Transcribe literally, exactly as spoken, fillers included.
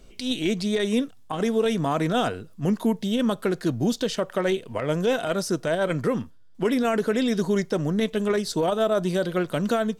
டிஏஜிஐயின் அறிவுரை மாறினால் முன்கூட்டியே மக்களுக்கு பூஸ்டர் ஷாட்களை வழங்க அரசு தயார் என்றும் வெளிநாடுகளில் இது குறித்த முன்னேற்றங்களை சுகாதார அதிகாரிகள் கண்காணித்து